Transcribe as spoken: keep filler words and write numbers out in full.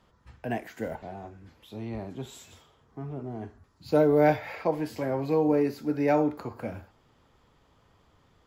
an extra. Um, so yeah, just, I don't know. So uh, obviously I was always with the old cooker.